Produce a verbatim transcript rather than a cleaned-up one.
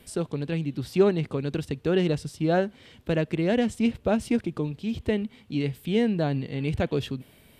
con otras instituciones, con otros sectores de la sociedad, para crear así espacios que conquisten y defiendan en esta coyuntura